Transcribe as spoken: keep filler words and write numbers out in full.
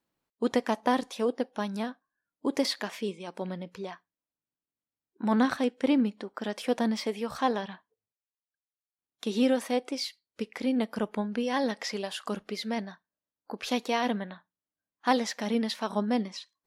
Ούτε κατάρτια, ούτε πανιά, ούτε σκαφίδι απόμενε πια. Μονάχα η πρίμη του κρατιότανε σε δυο χάλαρα. Και γύρω θέτης πικρή νεκροπομπή άλλα ξύλα σκορπισμένα, κουπιά και άρμενα, άλλες καρίνες φαγωμένες,